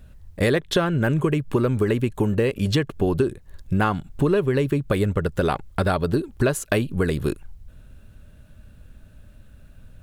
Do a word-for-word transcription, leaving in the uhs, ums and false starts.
Electron நன்கொடைப் புலம் விளைவைக் கொண்ட இஜட் போது நாம் புல விளைவைப் பயன்படுத்தலாம், அதாவது பிளஸ் ஐ விளைவு.